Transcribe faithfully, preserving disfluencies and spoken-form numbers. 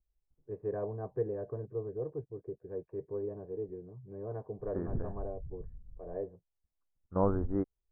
Pues era una pelea con el profesor, pues porque pues ahí qué podían hacer ellos, ¿no? No iban a comprar Sí, una sí. cámara por, para eso. No, sí, sí.